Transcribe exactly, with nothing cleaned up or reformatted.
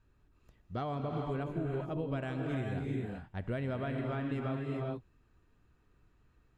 bawamba mutola kubo abo barangirira atwani babandi bande bagu